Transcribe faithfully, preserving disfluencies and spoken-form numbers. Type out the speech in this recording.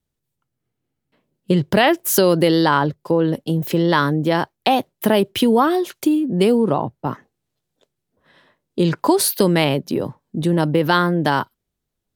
Il prezzo dell'alcol in Finlandia è tra i più alti d'Europa. Il costo medio di una bevanda